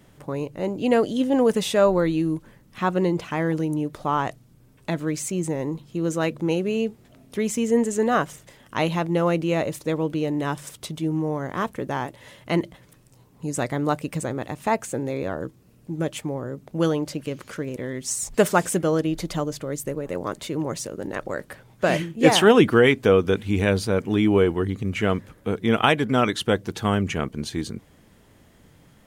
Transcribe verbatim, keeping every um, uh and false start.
point. And, you know, even with a show where you have an entirely new plot every season, he was like, maybe three seasons is enough. I have no idea if there will be enough to do more after that. And he was like, I'm lucky because I'm at F X and they are much more willing to give creators the flexibility to tell the stories the way they want to, more so than network. But yeah. It's really great, though, that he has that leeway where he can jump. Uh, you know, I did not expect the time jump in season